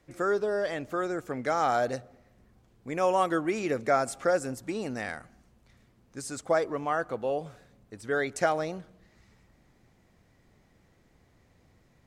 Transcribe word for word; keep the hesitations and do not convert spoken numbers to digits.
Further and further from God, we no longer read of God's presence being there. This is quite remarkable. It's very telling.